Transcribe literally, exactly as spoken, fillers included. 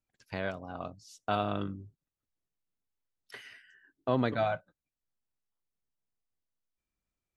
the parallels. Um, oh my God.